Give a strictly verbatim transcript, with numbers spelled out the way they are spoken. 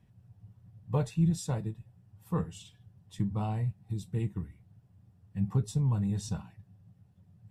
But he decided first to buy his bakery and put some money aside.